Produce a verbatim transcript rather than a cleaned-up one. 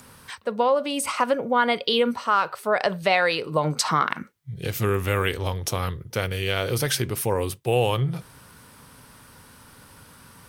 The Wallabies haven't won at Eden Park for a very long time. Yeah, for a very long time, Danny. Uh, it was actually before I was born.